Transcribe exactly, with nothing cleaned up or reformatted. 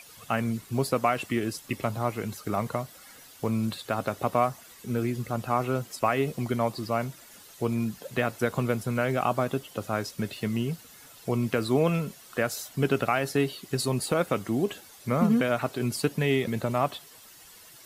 Ein Musterbeispiel ist die Plantage in Sri Lanka. Und da hat der Papa eine Riesenplantage, zwei, um genau zu sein. Und der hat sehr konventionell gearbeitet, das heißt mit Chemie. Und der Sohn, der ist Mitte dreißig, ist so ein Surfer-Dude. Ne? Mhm. Der hat in Sydney im Internat